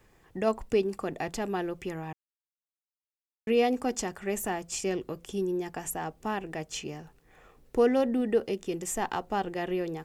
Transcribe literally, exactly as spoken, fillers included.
dok piny kod atamalo piero ariyo. Rieny kochakre saa achiel okinyi nyaka saa apar gachiel. Polo dudo e kind saa apar gariyo nyaka